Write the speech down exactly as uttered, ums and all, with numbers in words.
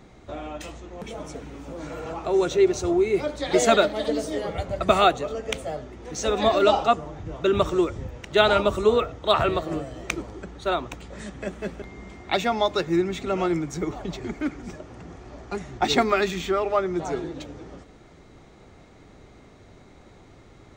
أول شيء بسويه بسبب بهاجر بسبب ما ألقب بالمخلوع. جانا المخلوع راح المخلوع. سلامك. عشان ما أطيح، هذه المشكلة ماني متزوج. عشان ما أعيش الشعور ماني متزوج.